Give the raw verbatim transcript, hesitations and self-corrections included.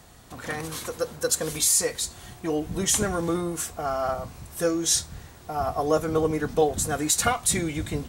Okay, th th that's going to be six. You'll loosen and remove uh, those uh, eleven millimeter bolts. Now these top two you can